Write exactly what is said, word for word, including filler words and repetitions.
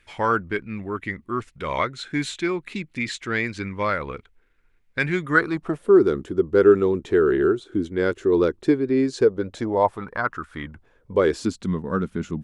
hard-bitten working earth dogs who still keep these strains inviolate, and who greatly prefer them to the better-known terriers whose natural activities have been too often atrophied by a system of artificial